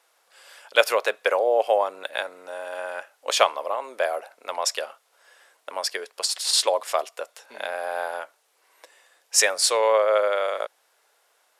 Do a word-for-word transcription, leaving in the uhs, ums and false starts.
Eller jag tror att det är bra att ha en, en och känna varandra väl när man ska när man ska ut på slagfältet. Mm. Eh, sen så